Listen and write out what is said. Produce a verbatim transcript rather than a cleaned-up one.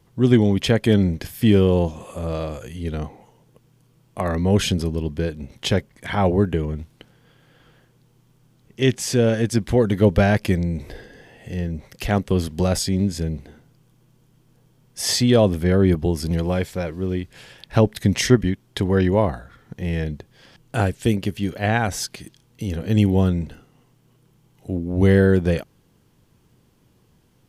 really when we check in to feel, uh, you know, our emotions a little bit and check how we're doing, it's uh, it's important to go back and and count those blessings and see all the variables in your life that really helped contribute to where you are. And I think if you ask, you know, anyone where they